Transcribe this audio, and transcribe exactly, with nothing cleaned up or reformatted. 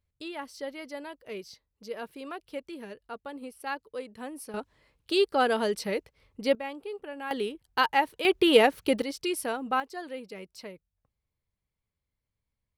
ई आश्चर्यजनक अछि जे अफीमक खेतिहर अपन हिस्साक ओहि धनसँ की कऽ रहल छथि जे बैंकिंग प्रणाली आ एफ ए टी एफ के दृष्टिसँ बाँचल रहि जाइत छैक।